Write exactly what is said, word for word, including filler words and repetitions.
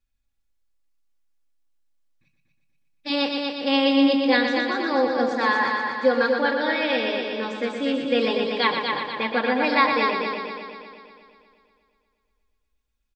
Eh, en mi crianza, cuando, o sea, yo me acuerdo de, no sé si, de la Encarta. ¿Te acuerdas de la, de la,